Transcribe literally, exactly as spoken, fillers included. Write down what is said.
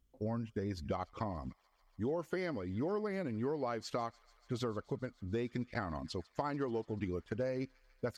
orange days dot com. Your family, your land, and your livestock deserve equipment they can count on. So find your local dealer today. That's